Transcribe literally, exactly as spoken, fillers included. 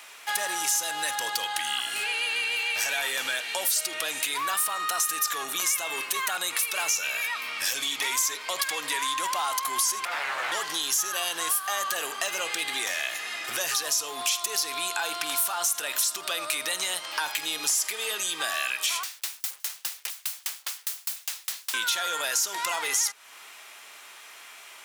který se nepotopí. Hrajeme o vstupenky na fantastickou výstavu Titanic v Praze. Hlídej si od pondělí do pátku si lodní sirény v éteru Evropy dva. Ve hře jsou čtyři V I P Fast Track vstupenky denně a k nim skvělý merch. I čajové soupravy s